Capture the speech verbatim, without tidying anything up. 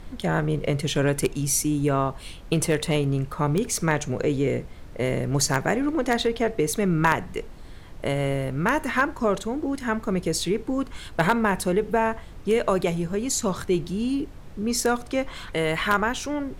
که همین انتشارات ایسی یا انترتینینگ کامیکس مجموعه مصوری رو منتشر کرد به اسم مد. مد هم کارتون بود، هم کامیک استریپ بود و هم مطالب و یه آگهی های ساختگی می ساخت که همشون